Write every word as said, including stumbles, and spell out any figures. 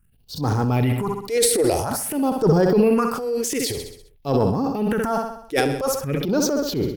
महामारीको तेस्रो लहर समाप्त भएकोमा म खुसी छु। अब म अन्ततः क्याम्पस फर्किन सक्छु।